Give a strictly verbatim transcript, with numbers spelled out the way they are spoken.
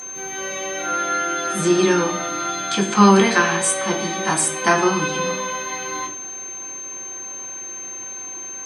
زیرا که فارغ است طبیب از دوای ما.